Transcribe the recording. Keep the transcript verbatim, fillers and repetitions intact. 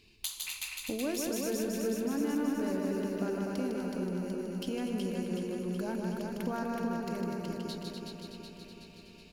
Uwezo bedo maneno bedo pa lutino kia ngiro Uganda ka twaro lutino kic.